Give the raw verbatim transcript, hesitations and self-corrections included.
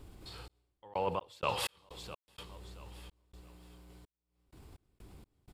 are all about self.